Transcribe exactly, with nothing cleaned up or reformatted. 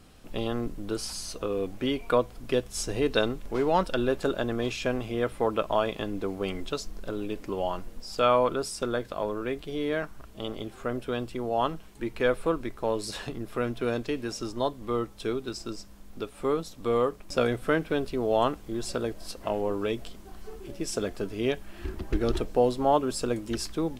and this uh, beak got gets hidden, we want a little animation here for the eye and the wing, just a little one. So let's select our rig here, and in frame twenty-one, be careful because in frame twenty this is not bird two, this is the first bird. So in frame twenty-one you select our rig, it is selected here, we go to pose mode, we select these two